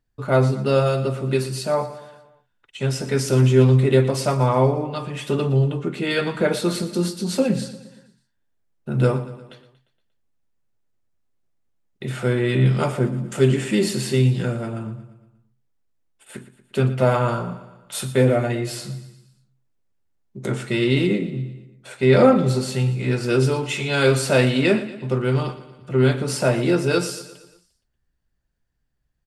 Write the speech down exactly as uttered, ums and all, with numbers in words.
No caso da, da fobia social, tinha essa questão de eu não queria passar mal na frente de todo mundo porque eu não quero essas situações, entendeu? E foi, ah, foi, foi difícil, assim, ah, tentar superar isso. Eu fiquei, fiquei anos, assim, e às vezes eu tinha, eu saía, o problema, o problema é que eu saía, às vezes,